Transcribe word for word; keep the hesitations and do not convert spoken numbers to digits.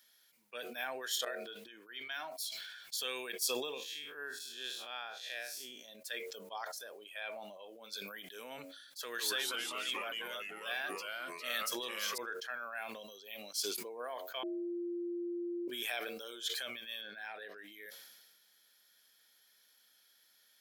but now we're starting to do remounts. So it's a little cheaper to just buy a chassis and take the box that we have on the old ones and redo them. So we're so saving we're money by doing that, that, and it's a little yeah. shorter turnaround on those ambulances. But we're all caught. Be having those coming in and out every year.